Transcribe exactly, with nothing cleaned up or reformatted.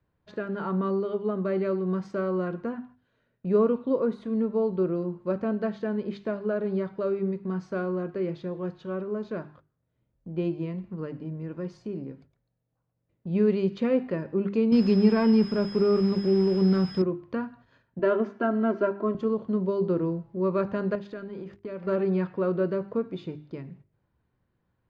Vatandaşlarını amallığı bilen baylalı masallarda yoruklu ösünü bolduru, vatandaşlarını iştahların yaklav ümük masallarda yaşavga çıkarılacak, деген Vladimir Vasilyev. Yuriy Чайка ülkeni генеральный prokurorunu kulluğundan turup da Dağıstan'na zakonçuluknu bolduru ve vatandaşlarını ihtiyarların yaklavda da köp iş etken.